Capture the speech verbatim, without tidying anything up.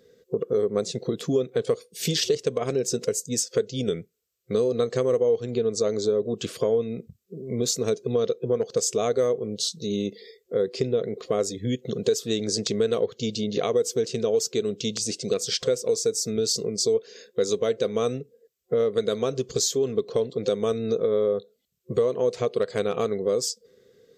oder äh, manchen Kulturen einfach viel schlechter behandelt sind, als die es verdienen. Ne? Und dann kann man aber auch hingehen und sagen, so ja gut, die Frauen müssen halt immer immer noch das Lager und die äh, Kinder quasi hüten und deswegen sind die Männer auch die, die in die Arbeitswelt hinausgehen und die, die sich dem ganzen Stress aussetzen müssen und so. Weil sobald der Mann, äh, wenn der Mann Depressionen bekommt und der Mann äh, Burnout hat oder keine Ahnung was,